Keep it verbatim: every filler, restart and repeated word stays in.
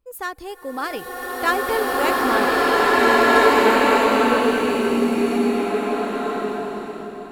સાથે કુમારે title track માટે